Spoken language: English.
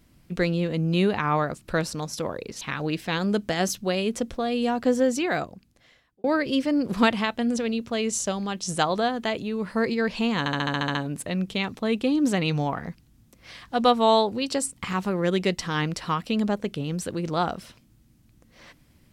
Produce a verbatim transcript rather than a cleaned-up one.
We bring you a new hour of personal stories, how we found the best way to play Yakuza Zero, or even what happens when you play so much Zelda that you hurt your hands and can't play games anymore. Above all, we just have a really good time talking about the games that we love.